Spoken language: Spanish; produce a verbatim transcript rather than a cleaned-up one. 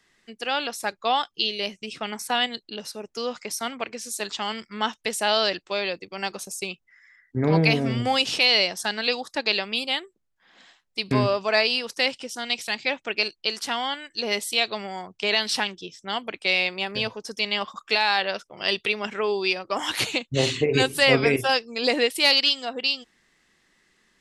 Entró, lo sacó y les dijo, no saben los suertudos que son porque ese es el chabón más pesado del pueblo, tipo una cosa así. Como que es No. muy jede, o sea, no le gusta que lo miren. Mm, Tipo, por ahí ustedes que son extranjeros, porque el, el chabón les decía como que eran yanquis, ¿no? Porque mi amigo sí. justo tiene ojos claros, como el primo es rubio, como que, Ok, no sé, ok. pensó- les decía gringos, gringos.